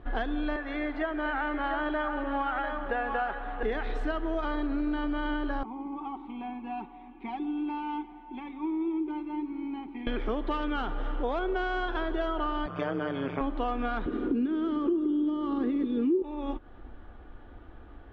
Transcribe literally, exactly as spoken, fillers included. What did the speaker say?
الذي جمع مالا وعدده يحسب أن ماله أخلده كلا لينبذن في الحطمة وما أدراك ما الحطمة نار الله الموقدة